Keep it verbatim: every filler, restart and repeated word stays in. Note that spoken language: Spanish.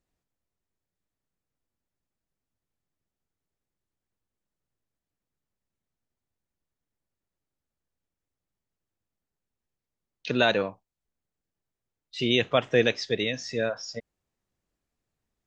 Claro, sí, es parte de la experiencia, sí.